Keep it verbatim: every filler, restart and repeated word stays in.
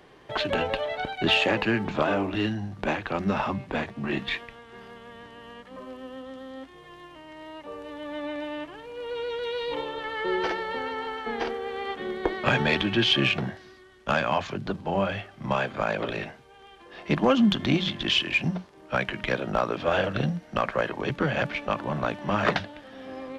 Accident. The shattered violin back on the humpback bridge. I made a decision. I offered the boy my violin. It wasn't an easy decision. I could get another violin, not right away perhaps, not one like mine.